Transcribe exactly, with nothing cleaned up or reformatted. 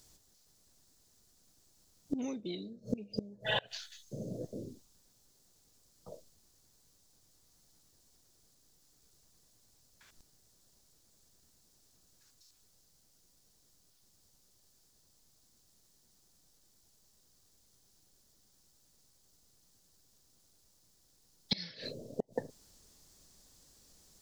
Muy bien, muy bien.